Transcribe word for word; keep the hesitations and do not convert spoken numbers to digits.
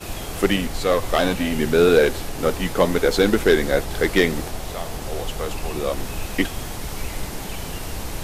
Fordi så regner de egentlig med, at når de kommer med deres anbefalinger, at regeringen vil sammen over spørgsmålet om